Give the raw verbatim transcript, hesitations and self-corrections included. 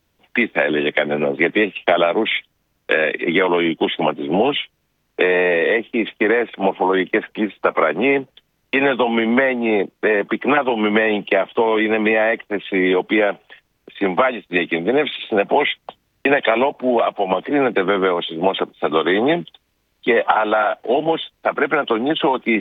Τι θα έλεγε κανένας, γιατί έχει χαλαρούς ε, γεωλογικούς σχηματισμούς, ε, έχει ισχυρές μορφολογικές κλίσεις στα πρανή, είναι δομημένη, ε, πυκνά δομημένη, και αυτό είναι μια έκθεση η οποία συμβάλλει στη διακινδύνευση. Συνεπώς είναι καλό που απομακρύνεται βέβαια ο σεισμός από τη Σαντορίνη, και, αλλά όμως θα πρέπει να τονίσω ότι